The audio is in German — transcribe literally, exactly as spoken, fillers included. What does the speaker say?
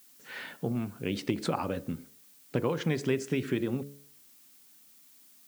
um richtig zu arbeiten. Der Groschen ist letztlich für die